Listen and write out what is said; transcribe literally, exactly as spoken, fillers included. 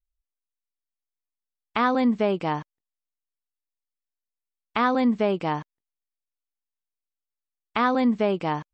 Alan Vega. Alan Vega. Alan Vega.